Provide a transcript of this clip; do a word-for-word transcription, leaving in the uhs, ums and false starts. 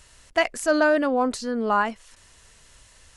Dexalona wanted in life.